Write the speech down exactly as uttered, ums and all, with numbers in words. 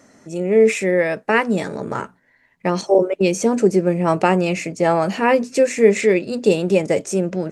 已经认识八年了嘛，然后我们也相处基本上八年时间了，他就是是一点一点在进步。